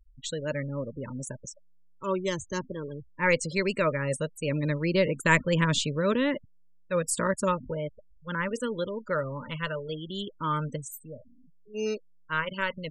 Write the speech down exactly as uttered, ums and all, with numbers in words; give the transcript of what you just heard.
actually let her know it'll be on this episode. Oh, yes, definitely. All right, so here we go, guys. Let's see. I'm going to read it exactly how she wrote it. So it starts off with, when I was a little girl, I had a lady on the ceiling. Mm. I'd had an